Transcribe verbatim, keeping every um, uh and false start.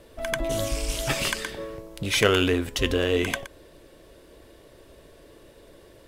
You shall live today.